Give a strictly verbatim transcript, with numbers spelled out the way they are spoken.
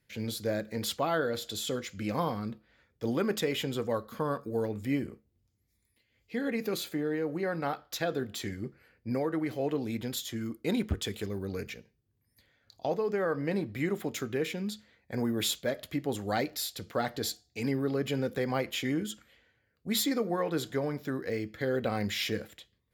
that inspire us to search beyond the limitations of our current worldview. Here at Ethosphera, we are not tethered to, nor do we hold allegiance to any particular religion. Although there are many beautiful traditions, and we respect people's rights to practice any religion that they might choose, we see the world as going through a paradigm shift.